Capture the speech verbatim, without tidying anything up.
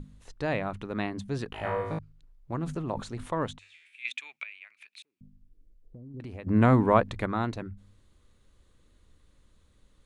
The day after the man's visit, however, one of the Loxley foresters refused to obey young Fitzroy, saying that he had no right to command him.